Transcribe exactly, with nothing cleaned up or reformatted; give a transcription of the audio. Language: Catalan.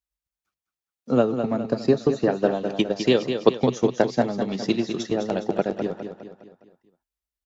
La documentació social de la liquidació pot consultar-se en el domicili social de la cooperativa.